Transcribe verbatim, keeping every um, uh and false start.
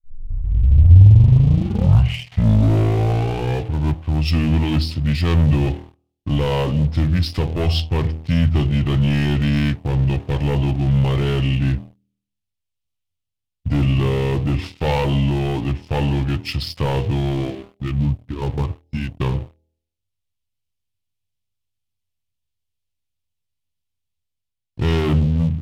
Proprio a proposito di quello che stai dicendo, la, l'intervista post partita di Ranieri quando ho parlato con Marelli del, del fallo del fallo che c'è stato nell'ultima partita.